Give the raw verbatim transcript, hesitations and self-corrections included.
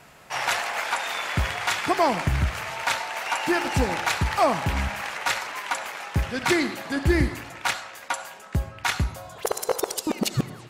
Come on. Give it to him. Uh. The D, the D.